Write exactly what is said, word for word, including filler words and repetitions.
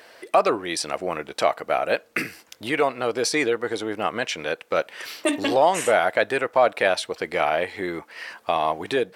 The other reason I've wanted to talk about it, you don't know this either because we've not mentioned it, but long back I did a podcast with a guy who uh, we did